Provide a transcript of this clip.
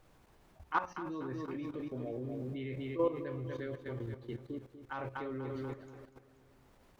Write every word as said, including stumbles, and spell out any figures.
Ha sido descrito como un director de museo con inquietud arqueológica.